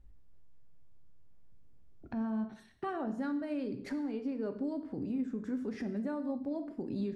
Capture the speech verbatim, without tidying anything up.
呃，它好像被称为这个波普艺术之父。什么叫做波普艺术？